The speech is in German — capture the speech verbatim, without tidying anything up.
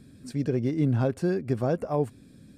rechtswidrige Inhalte, Gewalt auf